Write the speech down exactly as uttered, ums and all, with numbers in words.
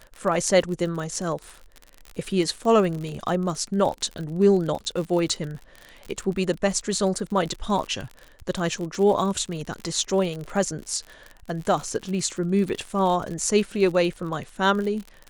for I said within myself, "If he is following me, I must not and will not avoid him. It will be the best result of my departure that I shall draw after me that destroying presence, and thus at least remove it far and safely away from my family